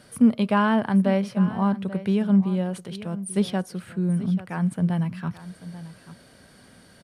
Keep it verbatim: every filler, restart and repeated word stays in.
Egal an welchem Ort du gebären wirst, dich dort sicher zu fühlen und ganz in deiner Kraft.